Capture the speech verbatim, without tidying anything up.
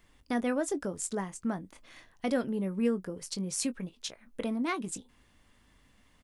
Now there was a ghost last month. I don't mean a real ghost in his supernature, but in a magazine.